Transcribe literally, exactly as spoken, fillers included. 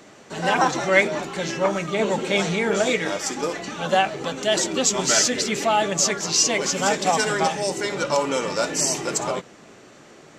And that was great because Roman Gabriel came here later. But that, but that's this was sixty-five and sixty-six, and I'm talking about. Oh no, no, that's that's coming.